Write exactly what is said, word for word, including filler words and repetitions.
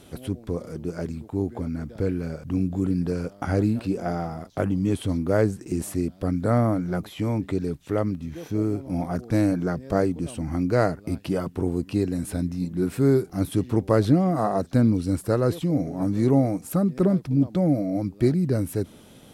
la soupe de haricots qu'on appelle Dungurin de Hari, qui a allumé son gaz, et c'est pendant l'action que les flammes du feu ont atteint la paille de son hangar et qui a provoqué l'incendie. Le feu, en se propageant, a atteint nos installations. Environ cent trente moutons ont péri dans cette